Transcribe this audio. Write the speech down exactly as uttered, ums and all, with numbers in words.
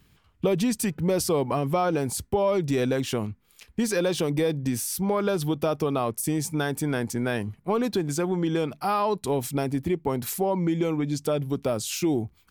Logistics mess up and violence spoil the election. This election get the smallest voter turnout since nineteen ninety-nine. Only twenty-seven million out of ninety-three point four million registered voters show